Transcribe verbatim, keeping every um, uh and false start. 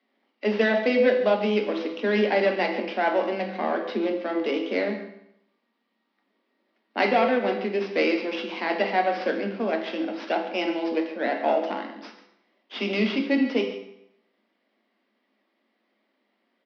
Is there a favorite lovey or security item that can travel in the car to and from daycare? My daughter went through this phase where she had to have a certain collection of stuffed animals with her at all times. She knew she couldn't take